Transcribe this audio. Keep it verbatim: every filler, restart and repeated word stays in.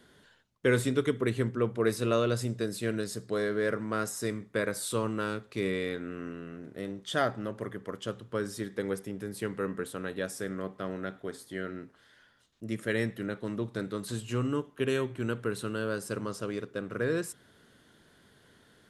Pero siento que, por ejemplo, por ese lado de las intenciones se puede ver más en persona que en, en chat, ¿no? Porque por chat tú puedes decir tengo esta intención, pero en persona ya se nota una cuestión diferente, una conducta. Entonces yo no creo que una persona deba ser más abierta en redes